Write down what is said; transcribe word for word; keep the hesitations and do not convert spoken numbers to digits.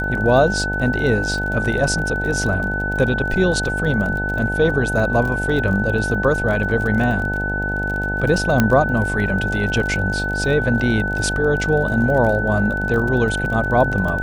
It was, and is, of the essence of Islam that it appeals to freemen and favors that love of freedom that is the birthright of every man. But Islam brought no freedom to the Egyptians, save indeed the spiritual and moral one their rulers could not rob them of.